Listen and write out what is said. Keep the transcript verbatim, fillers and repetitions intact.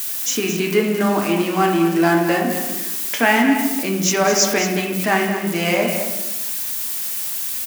She didn't know anyone in London. Tran enjoyed spending time there.